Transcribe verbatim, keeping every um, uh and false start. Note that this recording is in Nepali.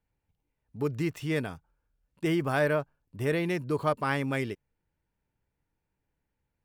बुद्धि थिएन, त्यही भएर धेरै नै दुःख पाएँ मैले।